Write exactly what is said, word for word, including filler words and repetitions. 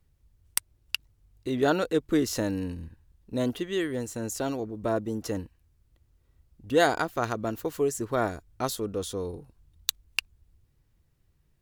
Ewia no epue hyɛnn. Nantwi bi resensɛn wɔ baa bi nkyɛn. Dua a afa haban fofor si hɔ a asow dɔsɔɔ.